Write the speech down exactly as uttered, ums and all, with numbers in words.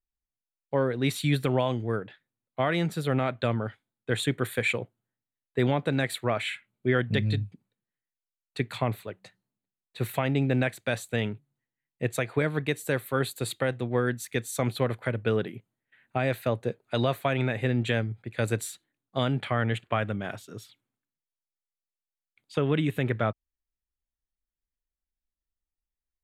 Or at least use the wrong word. Audiences are not dumber. They're superficial. They want the next rush. We are addicted mm-hmm. to conflict, to finding the next best thing. It's like whoever gets there first to spread the words gets some sort of credibility. I have felt it. I love finding that hidden gem because it's untarnished by the masses. So what do you think about